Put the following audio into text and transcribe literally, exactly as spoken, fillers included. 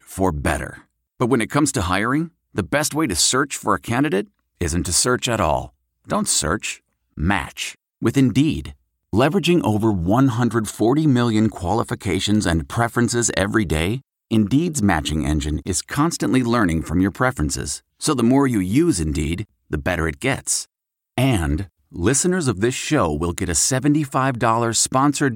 for better. But when it comes to hiring, the best way to search for a candidate isn't to search at all. Don't search. Match with Indeed. Leveraging over one hundred forty million qualifications and preferences every day, Indeed's matching engine is constantly learning from your preferences. So the more you use Indeed, the better it gets. And listeners of this show will get a seventy-five dollars sponsored